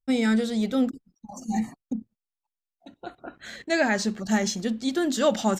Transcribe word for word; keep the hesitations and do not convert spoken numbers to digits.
一样，就是一顿那个还是不太行，就一顿只有泡菜。